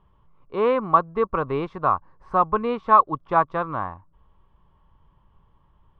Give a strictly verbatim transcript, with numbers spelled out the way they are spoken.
एह् मध्य प्रदेश दा सभनें शा उच्चा झरना ऐ।